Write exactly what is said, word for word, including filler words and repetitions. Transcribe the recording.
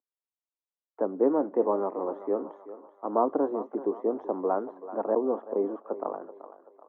També manté bones relacions amb altres institucions semblants d'arreu dels Països Catalans.